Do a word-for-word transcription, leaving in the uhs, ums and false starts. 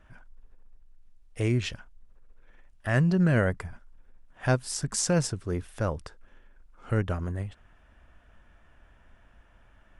Asia, and America have successively felt her domination.